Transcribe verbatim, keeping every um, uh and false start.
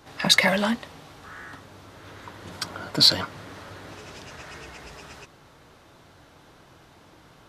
How's Caroline? The same.